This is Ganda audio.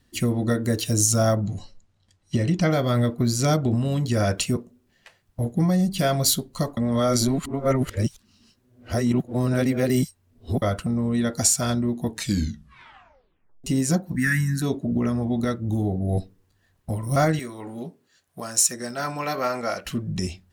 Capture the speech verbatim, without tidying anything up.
ky'obugagga kya zaabu. Yali talabanga ku zaabu mungi atyo. Okumanya kyamusukka ku mwazuulubalutai Hairukoona libali ng'atunuulira kasanduuko ke. Kkiriza ku byayinza okugula mu bugagga obwo. Olwali olwo Wansega n'amulaba ng'atudde.